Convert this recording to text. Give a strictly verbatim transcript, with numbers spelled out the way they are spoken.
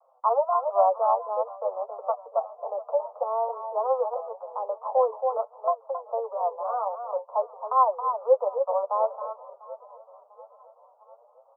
Other than Virgos and Singers have got stuff in a pink gown with yellow ribbons and a toy not something they wear now, but take high with ribbons all about it.